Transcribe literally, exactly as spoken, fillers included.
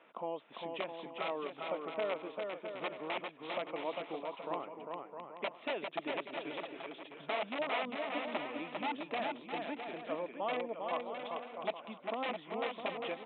calls the suggestive power of psychotherapists a great psychological crime. It says to the hypnotist, by your own testimony, you stand convicted of applying a process which deprives your subject